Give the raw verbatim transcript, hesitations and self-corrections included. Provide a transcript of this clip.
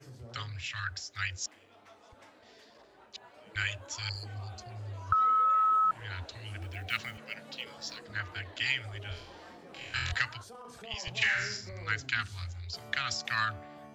Dumb Sharks, Knights, Knights, uh, yeah, totally, but they're definitely the better team in the second half of that game, and they just a couple easy chances and nice capitalize them, so I'm kind of scarred